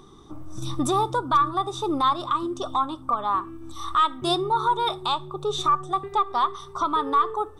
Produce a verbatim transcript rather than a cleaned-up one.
যেহেতু বাংলাদেশের নারী আইনটি অনেক কড়া আর দেনমোহরের এক কোটি সাত লাখ টাকা ক্ষমা না করতে